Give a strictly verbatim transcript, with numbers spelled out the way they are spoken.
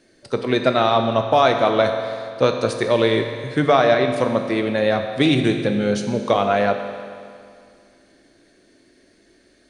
jotka tuli tänä aamuna paikalle. Toivottavasti oli hyvä ja informatiivinen ja viihdyitte myös mukana. Ja